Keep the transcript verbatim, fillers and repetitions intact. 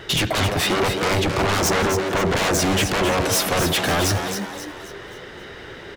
de quarta-feira perde por um a zero para o Brasil de Pelotas fora de casa.